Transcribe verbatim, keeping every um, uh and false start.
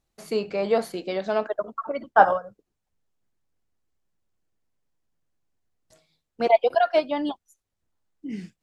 Sí, que ellos sí, que ellos son los que son más criticadores. Mira, yo creo que yo ni...